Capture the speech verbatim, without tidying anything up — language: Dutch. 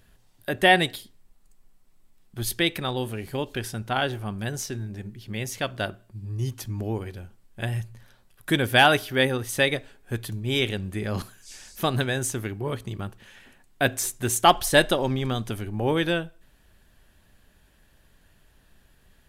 uiteindelijk, we spreken al over een groot percentage van mensen in de gemeenschap dat niet moorden. Hè. We kunnen veilig wel zeggen, het merendeel van de mensen vermoordt niemand. Het, de stap zetten om iemand te vermoorden,